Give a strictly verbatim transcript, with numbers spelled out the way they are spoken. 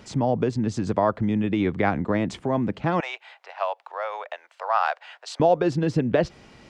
Small businesses of our community have gotten grants from the county to help grow and thrive. The Small Business Invest